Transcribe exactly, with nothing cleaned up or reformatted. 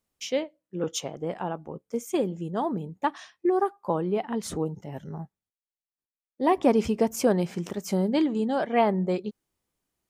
lo cede alla botte, se il vino aumenta lo raccoglie al suo interno. La chiarificazione e filtrazione del vino rende il